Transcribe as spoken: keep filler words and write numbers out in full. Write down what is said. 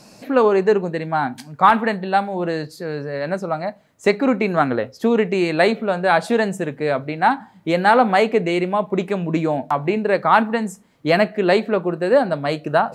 லைஃப்பில் ஒரு இது இருக்கும் தெரியுமா, கான்ஃபிடென்ட் இல்லாமல் ஒரு என்ன சொல்லுவாங்க செக்யூரிட்டின்னு வாங்களே, ஸ்டூரிட்டி லைஃப்பில் வந்து அஷூரன்ஸ் இருக்குது அப்படின்னா என்னால் மைக்கை தைரியமாக பிடிக்க முடியும் அப்படின்ற கான்ஃபிடென்ஸ் எனக்கு லைஃப்பில் கொடுத்தது அந்த மைக்கு தான்.